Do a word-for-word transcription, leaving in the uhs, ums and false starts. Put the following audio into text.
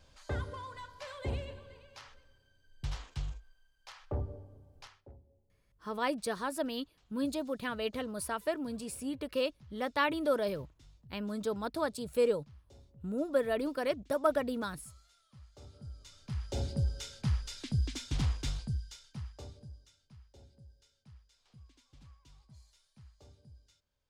हवाई जहाज़ में मुंहिंजे पुठियां वेठल मुसाफ़िर मुंहिंजी सीट खे लताड़ींदो रहियो ऐं मुंहिंजो मथो अची फिरियो। मूं बि रड़ियूं करे दॿ कढीमांसि।